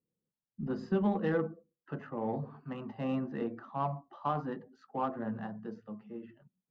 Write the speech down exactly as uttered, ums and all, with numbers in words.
The Civil Air Patrol maintains a composite squadron at this location.